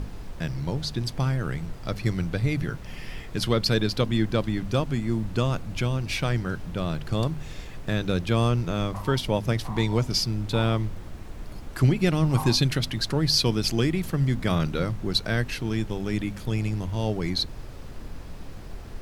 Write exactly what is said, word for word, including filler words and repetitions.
and most inspiring of human behavior. His website is w w w dot john scheimer dot com. And uh, John, uh, first of all, thanks for being with us. And um, can we get on with this interesting story? So this lady from Uganda was actually the lady cleaning the hallways